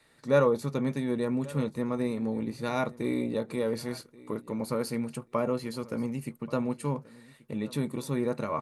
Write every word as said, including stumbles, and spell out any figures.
Claro, eso también te ayudaría mucho en el tema de movilizarte, ya que a veces, pues como sabes, hay muchos paros y eso también dificulta mucho el hecho incluso de ir a trabajar.